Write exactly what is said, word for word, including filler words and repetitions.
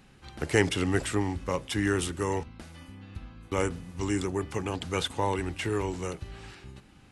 I came to the mix room about two years ago. I believe that we're putting out the best quality material that